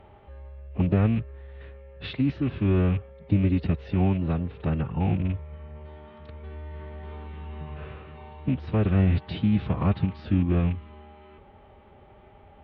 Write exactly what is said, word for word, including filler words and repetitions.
Und dann schließe für die Meditation sanft deine Augen. Und zwei, drei tiefe Atemzüge.